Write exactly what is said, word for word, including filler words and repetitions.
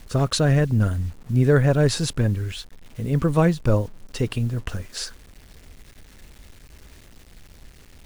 Socks I had none, neither had I suspenders, an improvised belt taking their place.